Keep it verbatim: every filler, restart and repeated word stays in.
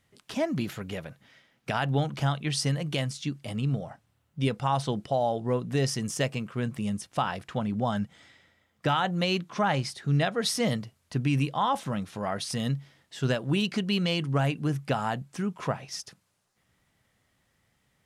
can be forgiven. God won't count your sin against you anymore. The Apostle Paul wrote this in Second Corinthians five twenty-one, God made Christ, who never sinned, to be the offering for our sin, so that we could be made right with God through Christ.